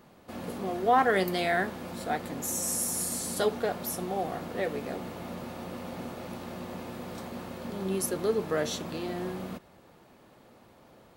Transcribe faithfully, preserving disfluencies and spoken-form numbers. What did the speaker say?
Put more water in there so I can soak up some more. There we go. And use the little brush again.